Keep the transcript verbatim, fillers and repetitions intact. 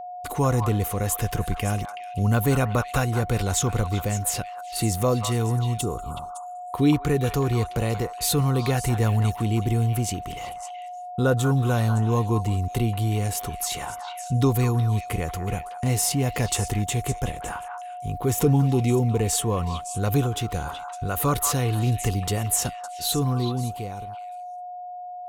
Nel cuore delle foreste tropicali, una vera battaglia per la sopravvivenza si svolge ogni giorno. Qui predatori e prede sono legati da un equilibrio invisibile. La giungla è un luogo di intrighi e astuzia, dove ogni creatura è sia cacciatrice che preda. In questo mondo di ombre e suoni, la velocità, la forza e l'intelligenza sono le uniche armi.